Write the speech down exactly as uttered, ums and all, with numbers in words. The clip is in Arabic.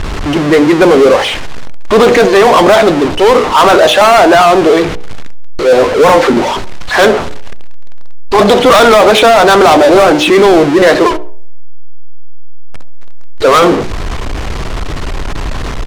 جدا جدا ما بيروحش. فضل كذا يوم قام رايح للدكتور عمل اشعه لقى عنده ايه؟ ورم في المخ. حلو؟ والدكتور قال له يا باشا هنعمل عمليه وهنشيله والدنيا هتروح. تمام؟